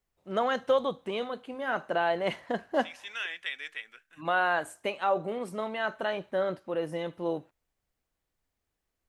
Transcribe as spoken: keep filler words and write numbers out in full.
Não é todo tema que me atrai, né? Sim, sim, não, eu entendo, eu entendo. Mas tem alguns não me atraem tanto, por exemplo,